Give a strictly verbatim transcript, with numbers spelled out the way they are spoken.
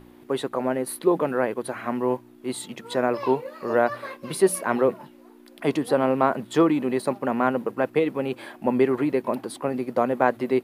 पैसा कमाउने स्लोगन रहेको छ हाम्रो यस युट्युब च्यानलको। र विशेष हाम्रो युट्युब च्यानलमा जोडिनुहुने सम्पूर्ण महानुभावलाई फेरि पनि म मेरो हृदयको अन्तस्करणदेखि धन्यवाद दिँदै